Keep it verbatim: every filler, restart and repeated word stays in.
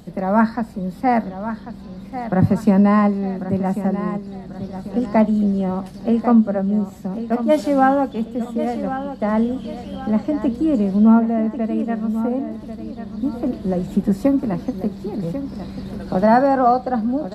Trabaja sin ser, trabaja sin ser profesional, profesional de la salud, el cariño, el compromiso, lo que ha llevado a que este sea el hospital. La gente quiere, uno habla de Pereira Rosell, es la institución que la gente quiere. Podrá haber otras muchas.